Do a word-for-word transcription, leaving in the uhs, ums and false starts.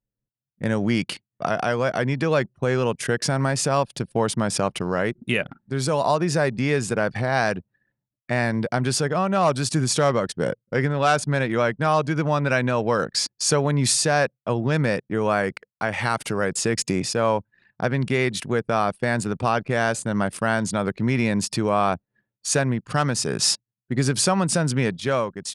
in a week. I, I I need to like play little tricks on myself to force myself to write. Yeah. There's all, all these ideas that I've had, and I'm just like, oh no, I'll just do the Starbucks bit. Like in the last minute, you're like, no, I'll do the one that I know works. So when you set a limit, you're like, I have to write sixty. So I've engaged with uh, fans of the podcast and then my friends and other comedians to uh, send me premises. Because if someone sends me a joke, it's